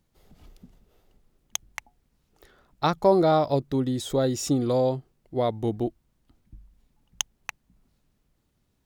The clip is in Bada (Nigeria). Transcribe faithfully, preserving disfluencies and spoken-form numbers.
Akonga otuli suayi sin lo wa bobo.